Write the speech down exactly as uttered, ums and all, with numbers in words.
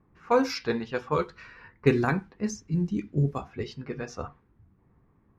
vollständig erfolgt, gelangt es in die Oberflächengewässer.